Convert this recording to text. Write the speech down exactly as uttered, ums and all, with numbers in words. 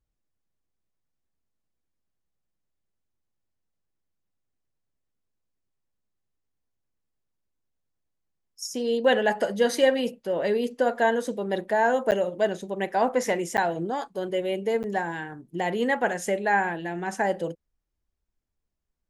Sí, bueno, las to- yo sí he visto, he visto acá en los supermercados, pero bueno, supermercados especializados, ¿no? Donde venden la, la harina para hacer la, la masa de tortilla.